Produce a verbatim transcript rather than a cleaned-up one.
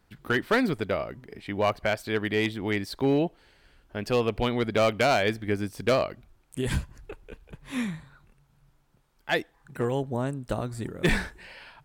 great friends with the dog. She walks past it every day on the way to school until the point where the dog dies because it's a dog. Yeah. I Girl one, dog zero.